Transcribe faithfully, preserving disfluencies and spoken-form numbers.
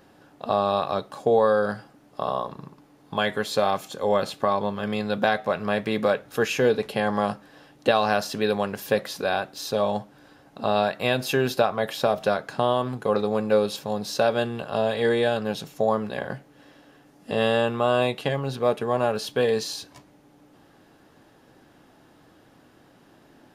uh, a core um, Microsoft O S problem. I mean, the back button might be, but for sure the camera, Dell has to be the one to fix that. So uh, answers dot microsoft dot com, go to the Windows Phone seven uh, area, and there's a form there. And my camera's about to run out of space.